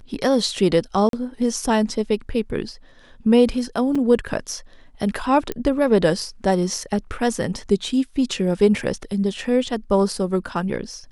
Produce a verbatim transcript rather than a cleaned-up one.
He illustrated all his scientific papers, made his own woodcuts, and carved the reredos that is at present the chief feature of interest in the church at Bolsover Conyers.